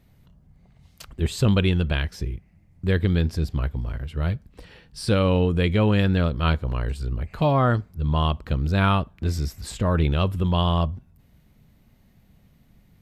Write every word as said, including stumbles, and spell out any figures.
There's somebody in the backseat. They're convinced it's Michael Myers, right? So they go in. They're like, Michael Myers is in my car. The mob comes out. This is the starting of the mob.